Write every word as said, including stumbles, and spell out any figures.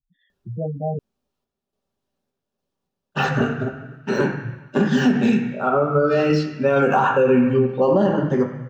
يا عم ماشي، نعمل احلى ريفيو والله، ما انت جبت.